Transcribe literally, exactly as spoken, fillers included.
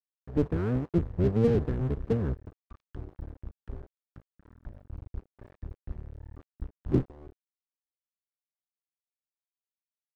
Guitar is heavier than the staff.